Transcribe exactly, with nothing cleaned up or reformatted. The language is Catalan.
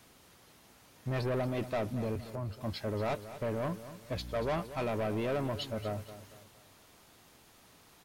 Més de la meitat del fons conservat, però, es troba a l'abadia de Montserrat.